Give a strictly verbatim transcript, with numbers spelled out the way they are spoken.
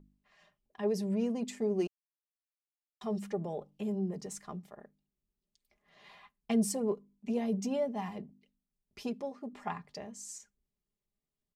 I was really, truly comfortable in the discomfort. And so the idea that people who practice